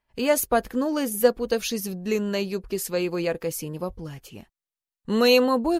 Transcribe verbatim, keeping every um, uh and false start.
Я споткнулась, запутавшись в длинной юбке своего ярко-синего платья. Моему бойфренду